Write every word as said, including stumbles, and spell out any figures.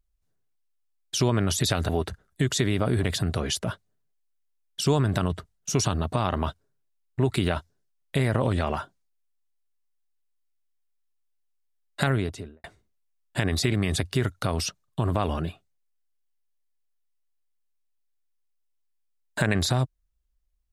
Suomennossisältövut yksi yhdeksäntoista. Suomentanut Susanna Paarma. Lukija Eero Ojala. Harrietille. Hänen silmiensä kirkkaus on valoni. Hänen saa